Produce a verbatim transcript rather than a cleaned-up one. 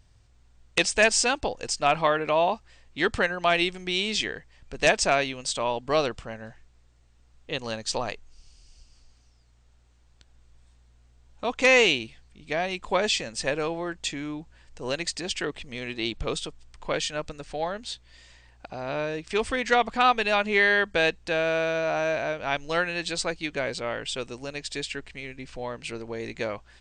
It's that simple. It's not hard at all. Your printer might even be easier, but that's how you install Brother Printer in Linux Lite. Okay, you got any questions? Head over to the Linux distro community. Post a question up in the forums. Uh, feel free to drop a comment on here, but uh, I, I'm learning it just like you guys are. So the Linux distro community forums are the way to go.